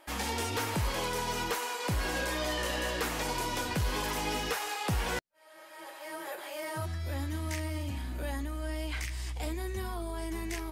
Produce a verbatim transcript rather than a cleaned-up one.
Ran away, ran away, and I know, and I know